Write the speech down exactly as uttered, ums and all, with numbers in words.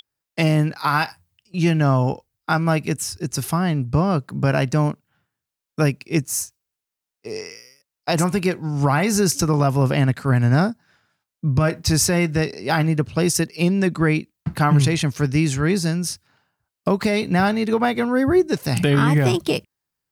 And I, you know, I'm like, it's, it's a fine book, but I don't like it's, I don't think it rises to the level of Anna Karenina, but to say that I need to place it in the great conversation mm. for these reasons. Okay. Now I need to go back and reread the thing. There you I go. think it